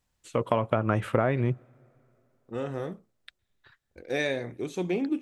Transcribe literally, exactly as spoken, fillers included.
Só colocar na airfry, né? Aham. É, eu sou bem do